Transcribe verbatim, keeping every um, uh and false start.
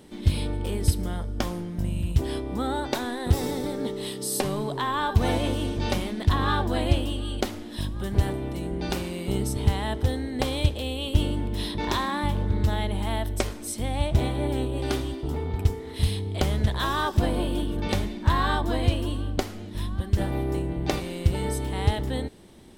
is my only one. So I wait and I wait, but nothing is happening. I might have to take, and I wait and I wait, but nothing is happening.